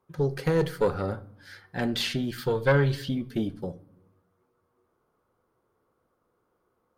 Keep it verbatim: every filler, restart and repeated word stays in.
People cared for her, and she for very few people.